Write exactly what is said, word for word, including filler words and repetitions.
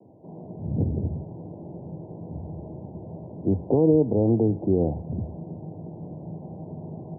История бренда IKEA.